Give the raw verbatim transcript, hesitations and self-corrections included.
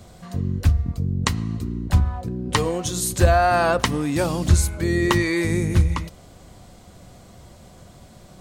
Don't you stop or you'll just be